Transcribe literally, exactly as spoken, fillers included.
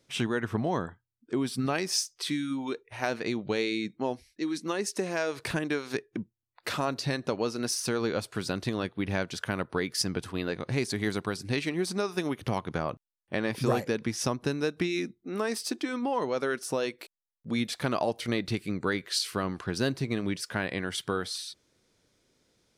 actually ready for more. It was nice to have a way, well, it was nice to have kind of content that wasn't necessarily us presenting, like we'd have just kind of breaks in between, like, hey, so here's a presentation, here's another thing we could talk about. And I feel right. like that'd be something that'd be nice to do more, whether it's like we just kind of alternate taking breaks from presenting and we just kind of intersperse